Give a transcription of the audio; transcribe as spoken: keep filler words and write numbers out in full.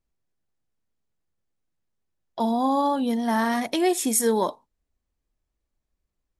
哦，原来，因为其实我